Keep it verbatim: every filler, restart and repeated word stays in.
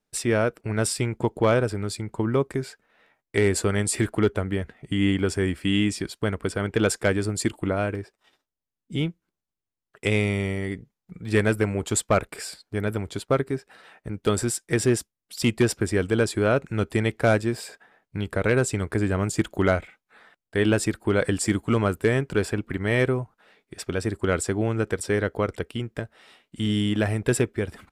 ciudad, unas cinco cuadras, unos cinco bloques, eh, son en círculo también. Y los edificios, bueno, pues obviamente las calles son circulares y eh, llenas de muchos parques, llenas de muchos parques. Entonces ese es sitio especial de la ciudad no tiene calles ni carreras, sino que se llaman circular. Entonces la circula, el círculo más de dentro es el primero, y después la circular segunda, tercera, cuarta, quinta, y la gente se pierde